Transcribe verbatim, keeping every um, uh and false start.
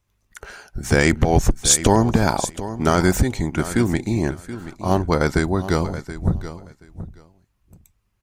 They both stormed out, neither thinking to fill me in on where they were going.